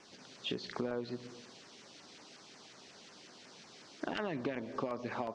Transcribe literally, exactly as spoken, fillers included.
Just close it. I'm not gonna close the whole